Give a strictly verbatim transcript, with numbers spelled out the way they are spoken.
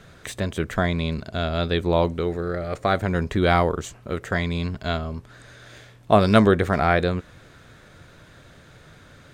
extensive training. Uh, they've logged over uh, five hundred two hours of training um, on a number of different items.